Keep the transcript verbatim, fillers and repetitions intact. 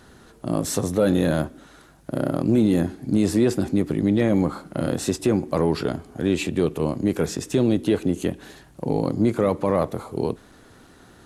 создания ныне неизвестных, неприменяемых систем оружия. Речь идет о микросистемной технике, о микроаппаратах. Вот.